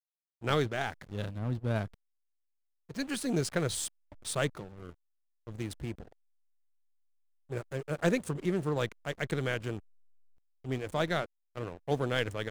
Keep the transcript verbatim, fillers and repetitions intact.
Now he's back. Yeah, now he's back. It's interesting, this kind of cycle of these people. You know, I, I think for even for like, I, I could imagine, I mean, if I got, I don't know, overnight, if I got